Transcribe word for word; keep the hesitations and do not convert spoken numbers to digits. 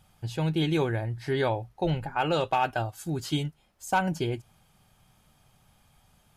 兄弟六人只有贡噶勒巴的父亲桑杰